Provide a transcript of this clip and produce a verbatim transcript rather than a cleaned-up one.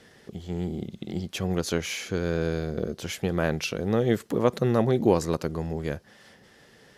i, i ciągle coś, coś mnie męczy. No i wpływa to na mój głos, dlatego mówię